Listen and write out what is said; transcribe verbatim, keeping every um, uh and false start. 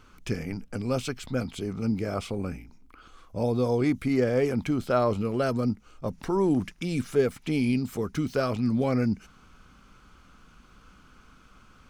and less expensive than gasoline. Although E P A in two thousand eleven approved E fifteen for two thousand one and